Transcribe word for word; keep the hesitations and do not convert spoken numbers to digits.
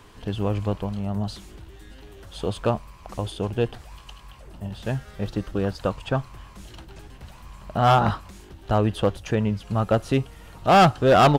ეს ვაჟ ბატონი ამას სოსკა გავსწორდეთ ესე ერთი ტყვიაც დაგვრჩა აა დავიცვათ ჩვენი მაკაცი აა ამ